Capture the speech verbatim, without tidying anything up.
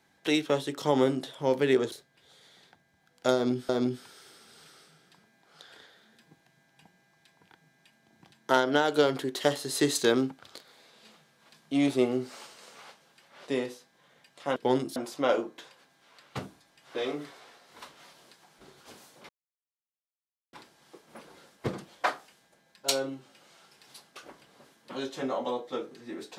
please post a comment or video with um um I'm now going to test the system using this once and smoked thing. Um, I just turned it on by the plug because it was